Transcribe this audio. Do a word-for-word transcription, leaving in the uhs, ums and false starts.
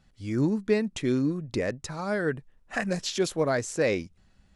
You've been too dead tired. And that's just what I say.